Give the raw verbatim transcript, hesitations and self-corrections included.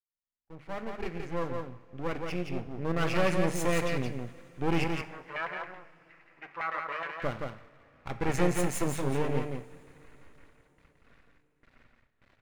Conforme a previsão do artigo nonagésimo sétimo do Regimento Interno, declaro aberta a presente sessão solene